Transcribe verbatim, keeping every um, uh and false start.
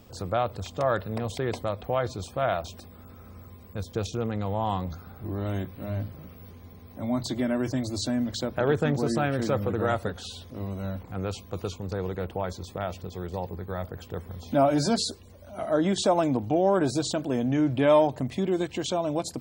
It's about to start, and you'll see it's about twice as fast. It's just zooming along. Right, right. And once again, everything's the same except for everything's the, the same except for the graphics, graphics over there. And this, but this one's able to go twice as fast as a result of the graphics difference. Now, is this? Are you selling the board? Is this simply a new Dell computer that you're selling? What's the